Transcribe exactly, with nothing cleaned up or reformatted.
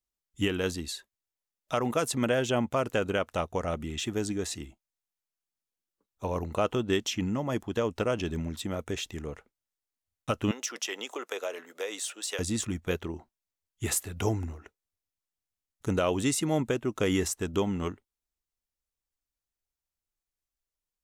El le-a zis: aruncați mreaja în partea dreaptă a corabiei și veți găsi. Au aruncat-o deci și nu mai puteau trage de mulțimea peștilor. Atunci ucenicul pe care îl iubea Iisus i-a zis lui Petru: este Domnul. Când a auzit Simon Petru că este Domnul,